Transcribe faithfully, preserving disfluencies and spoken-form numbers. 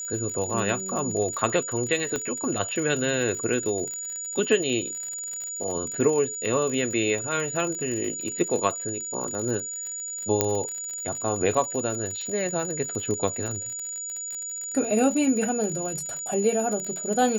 그래서 너가 약간 음. 뭐 가격 경쟁에서 조금 낮추면은 그래도 꾸준히 어 들어올 에어비앤비 할 사람들 있을 것 같으니까 나는 뭐 약간 외곽보다는 시내에서 하는 게 더 좋을 것 같긴 한데. 그럼 에어비앤비 하면 너가 이제 다 관리를 하러 또 돌아다니는